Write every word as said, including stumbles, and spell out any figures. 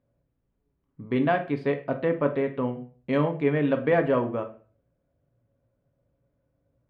ਬਿਨਾਂ ਕਿਸੇ ਅਤੇ ਪਤੇ ਤੋਂ ਇਉਂ ਕਿਵੇਂ ਲੱਭਿਆ ਜਾਊਗਾ?